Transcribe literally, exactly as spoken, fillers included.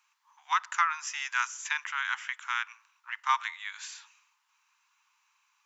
What currency does Central African Republic use?